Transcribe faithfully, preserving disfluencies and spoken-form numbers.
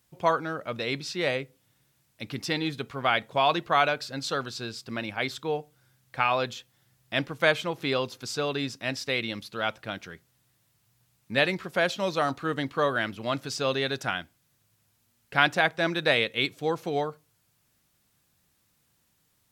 partner of the A B C A and continues to provide quality products and services to many high school, college, and professional fields, facilities, and stadiums throughout the country. Netting professionals are improving programs one facility at a time. Contact them today at eight four four,